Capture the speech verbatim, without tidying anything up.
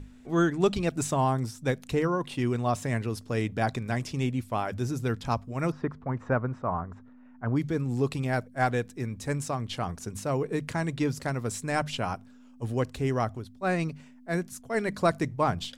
We're looking at the songs that K R O Q in Los Angeles played back in nineteen eighty-five. This is their top one oh six point seven songs, and we've been looking at, at it in ten-song chunks. And so it kind of gives kind of a snapshot of what K-Rock was playing, and it's quite an eclectic bunch.